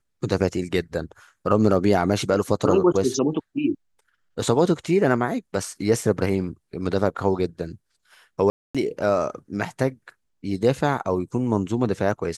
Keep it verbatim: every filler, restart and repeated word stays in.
مدافع تقيل جدا. رامي ربيعه ماشي بقاله فتره بس كويس. اصاباته كتير. اصاباته كتير انا معاك، بس ياسر ابراهيم مدافع قوي جدا. هو اللي، آه، محتاج يدافع او يكون منظومه دفاعيه كويسه.